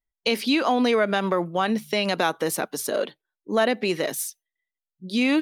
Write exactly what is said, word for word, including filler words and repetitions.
If you only remember one thing about this episode, let it be this. You